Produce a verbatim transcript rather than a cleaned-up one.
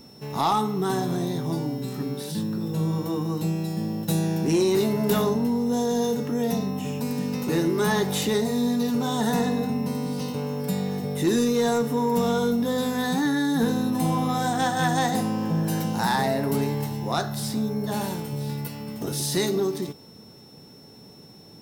On my way home from school, leaning over the bridge with my chin in my hands, too young for wondering why I'd wait what seemed as a signal to